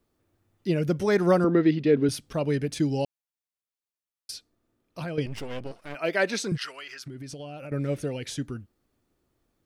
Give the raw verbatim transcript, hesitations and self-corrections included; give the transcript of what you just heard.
you know, the Blade Runner movie he did was probably a bit too long. It's highly enjoyable. Like, I just enjoy his movies a lot. I don't know if they're like super